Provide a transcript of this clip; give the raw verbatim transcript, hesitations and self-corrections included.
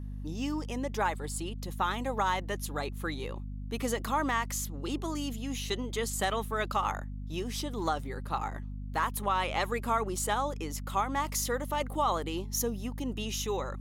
you in the driver's seat to find a ride that's right for you. Because at CarMax, we believe you shouldn't just settle for a car. You should love your car. That's why every car we sell is CarMax certified quality, so you can be sure